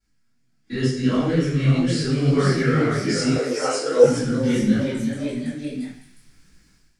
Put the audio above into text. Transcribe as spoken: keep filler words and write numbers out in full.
It is the only remaining Civil War era museum in Vietnam.